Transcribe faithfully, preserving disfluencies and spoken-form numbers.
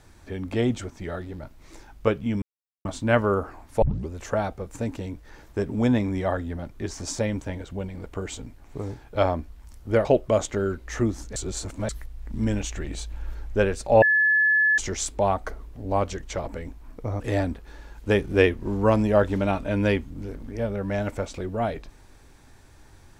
to engage with the argument. But you must never fall into the trap of thinking that winning the argument is the same thing as winning the person. Right. Um, their Hulkbuster truth is of ministries, that it's all Mister Spock logic chopping, uh-huh. and they they run the argument out, and they, they yeah they're manifestly right.